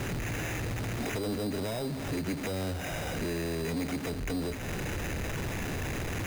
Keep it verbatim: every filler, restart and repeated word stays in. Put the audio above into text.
Acabamos o intervalo, a equipa é uma equipa que estamos a